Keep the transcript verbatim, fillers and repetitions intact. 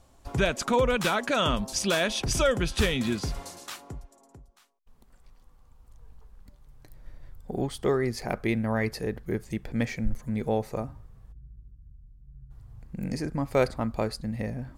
That's Coda.com slash service changes. All stories have been narrated with the permission from the author. This is my first time posting here,